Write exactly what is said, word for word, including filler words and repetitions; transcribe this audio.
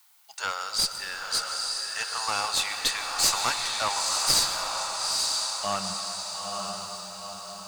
does is it allows you to select elements on